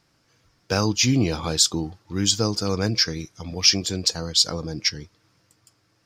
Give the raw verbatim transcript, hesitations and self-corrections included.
Bell Junior High School, Roosevelt Elementary, and Washington Terrace Elementary.